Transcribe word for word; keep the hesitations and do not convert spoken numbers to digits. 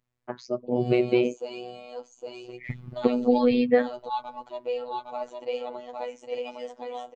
Só com o bebê. Eu sei, eu sei. Tô evoluída. Eu lavo meu cabelo, lavo quase três, amanhã faz três, amanhã faz